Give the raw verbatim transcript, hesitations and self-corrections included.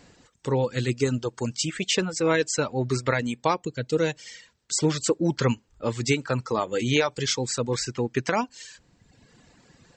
про «Легендо Понтифиче» называется, об избрании папы, которая служится утром в день конклава. И я пришел в собор Святого Петра.